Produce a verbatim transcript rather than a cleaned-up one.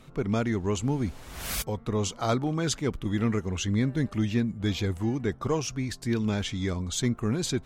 Super Mario Bros. Movie. Otros álbumes que obtuvieron reconocimiento incluyen Deja Vu de Crosby, Still, Nash y Young, Synchronicity